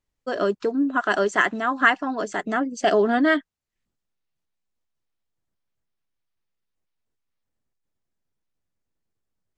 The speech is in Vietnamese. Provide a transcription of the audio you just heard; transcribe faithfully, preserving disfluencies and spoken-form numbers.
Người ở chung hoặc là ở sát nhau, hai phòng ở sát nhau thì sẽ ổn hơn ha.